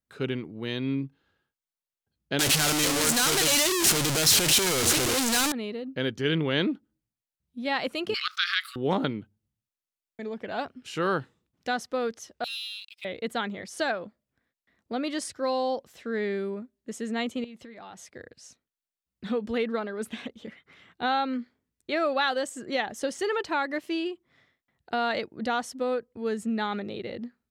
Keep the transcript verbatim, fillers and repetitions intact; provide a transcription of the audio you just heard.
couldn't win an Academy Award. It was nominated for the Best Picture. Or for it was nominated, and it didn't win. Yeah, I think it. What the heck won? Want to look it up? Sure. Das Boot. Okay, it's on here. So, let me just scroll through. This is nineteen eighty-three Oscars. Oh, Blade Runner was that year. Um, ew, wow, this is, yeah. So, cinematography, uh, it, Das Boot was nominated